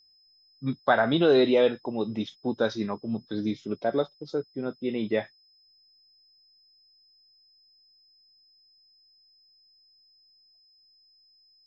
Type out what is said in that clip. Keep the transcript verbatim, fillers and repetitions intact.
Para mí no debería haber como disputas, sino como pues disfrutar las cosas que uno tiene y ya.